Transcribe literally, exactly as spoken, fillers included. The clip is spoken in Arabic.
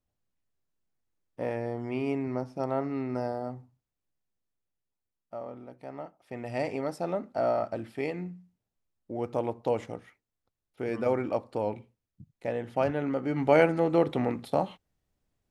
آه مين مثلا؟ آه اقول لك انا في نهائي مثلا آه ألفين وتلتاشر في دوري مم. الابطال، كان الفاينل ما بين بايرن ودورتموند، صح؟